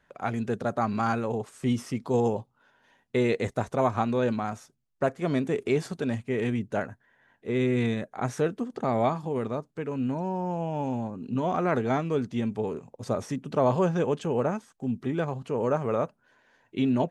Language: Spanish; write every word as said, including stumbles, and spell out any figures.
alguien te trata mal o físico, eh, estás trabajando de más. Prácticamente eso tenés que evitar. Eh, hacer tu trabajo, ¿verdad? Pero no, no alargando el tiempo. O sea, si tu trabajo es de ocho horas, cumplir las ocho horas, ¿verdad? Y no